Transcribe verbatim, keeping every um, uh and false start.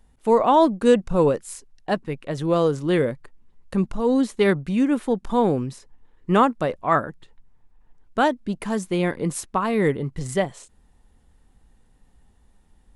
For all good poets, epic as well as lyric, compose their beautiful poems not by art, but because they are inspired and possessed